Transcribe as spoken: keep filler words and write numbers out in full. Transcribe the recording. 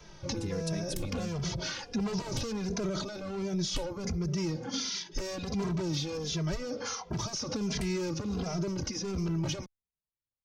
It irritates me though. الموضوع الثاني اللي تطرقنا له هو يعني الصعوبات المادية اللي تمر بها الجمعية، وخاصة في ظل عدم التزام المجمع